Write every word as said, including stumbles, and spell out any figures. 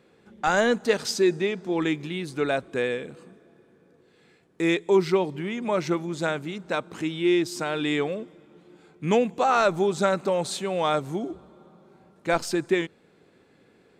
à intercéder pour l'Église de la terre. Et aujourd'hui, moi, je vous invite à prier Saint Léon, non pas à vos intentions à vous, car c'était